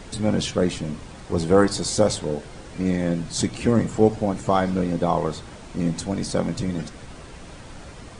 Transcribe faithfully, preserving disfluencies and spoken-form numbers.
This administration was very successful in securing four point five million dollars in twenty seventeen.